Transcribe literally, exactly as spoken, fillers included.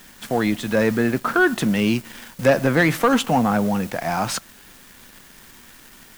for you today, but it occurred to me that the very first one I wanted to ask